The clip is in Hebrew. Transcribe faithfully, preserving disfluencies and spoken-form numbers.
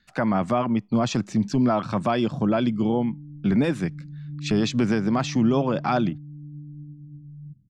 כמעבר מתנועה של צמצום להרחבה יכולה לגרום לנזק, שיש בזה איזה משהו לא ריאלי.